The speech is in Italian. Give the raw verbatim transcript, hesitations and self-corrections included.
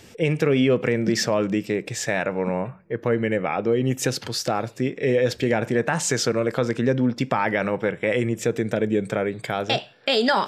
entro io, prendo i soldi che, che servono e poi me ne vado, e inizio a spostarti e a spiegarti le tasse sono le cose che gli adulti pagano, perché inizio a tentare di entrare in casa. Eh, ehi no,